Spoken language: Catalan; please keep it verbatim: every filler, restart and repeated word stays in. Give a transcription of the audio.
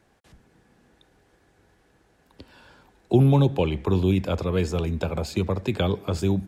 Un monopoli produït a través de la integració vertical es diu